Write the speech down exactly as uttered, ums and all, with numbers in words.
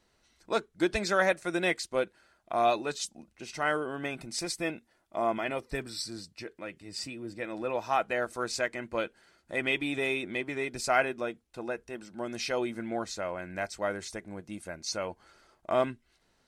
look, good things are ahead for the Knicks, but uh, let's just try to remain consistent. Um, I know Thibs is like his seat was getting a little hot there for a second, but hey, maybe they maybe they decided like to let Thibs run the show even more so, and that's why they're sticking with defense. So, um,